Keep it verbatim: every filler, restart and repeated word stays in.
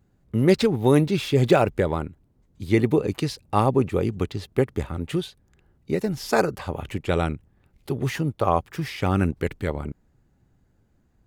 مےٚ چھ وٲنجہ شہجار پیوان ییٚلہ بہٕ أکس آبہٕ جۄیہ بٔٹھس پیٹھ بیہان چھس ییٚتین سرد ہوا چھ چلان تہٕ وشُن تاپھ چھ شانن پیٹھ پیوان۔